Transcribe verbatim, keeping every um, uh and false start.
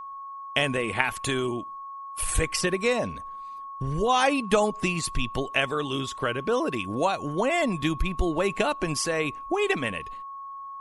and they have to fix it again. Why don't these people ever lose credibility? What? When do people wake up and say, wait a minute,